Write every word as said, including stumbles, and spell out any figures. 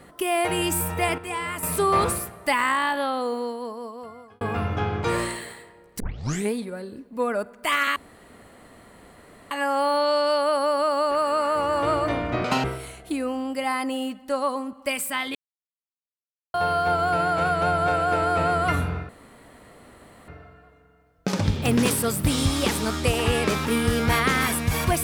que vístete asustado, tu cuello alborotado, y un granito te salió. En esos días no te deprimas,